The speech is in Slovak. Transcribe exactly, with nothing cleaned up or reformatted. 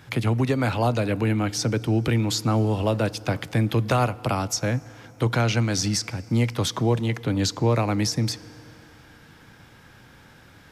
Keď ho budeme hľadať a budeme mať k sebe tú úprimnú snahu ho hľadať, tak tento dar práce dokážeme získať. Niekto skôr, niekto neskôr, ale myslím si,